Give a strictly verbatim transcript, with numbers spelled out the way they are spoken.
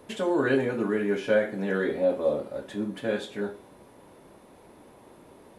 Store or any other Radio Shack in the area have a, a tube tester?